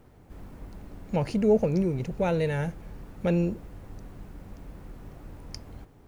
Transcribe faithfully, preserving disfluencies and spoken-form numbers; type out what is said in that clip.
หมอคิดดูว่าผมต้องอยู่อย่างนี้ทุกวันเลยนะมัน